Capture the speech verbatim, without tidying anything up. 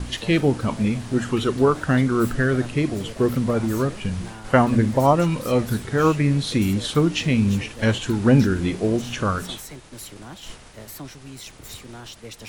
Cable company, which was at work trying to repair the cables broken by the eruption, found the bottom of the Caribbean Sea so changed as to render the old charts.